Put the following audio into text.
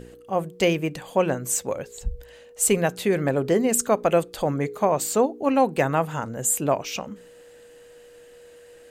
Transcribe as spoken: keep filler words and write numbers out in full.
av David Hollandsworth. Signaturmelodin är skapad av Tommy Kaso och loggan av Hannes Larsson.